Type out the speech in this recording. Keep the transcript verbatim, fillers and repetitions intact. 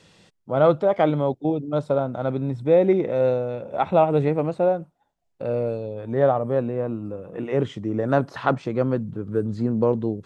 وانا قلت لك على اللي موجود. مثلا انا بالنسبه لي آه، احلى واحده شايفها مثلا آه، اللي هي العربيه اللي هي ال- القرش دي، لانها ما بتسحبش جامد بنزين برضو.